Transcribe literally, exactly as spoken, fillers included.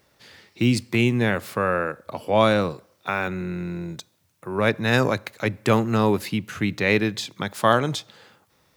He's been there for a while, and right now, I, I don't know if he predated McFarland